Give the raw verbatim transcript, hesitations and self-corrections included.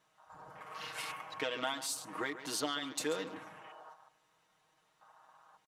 It's got a nice grape design to it.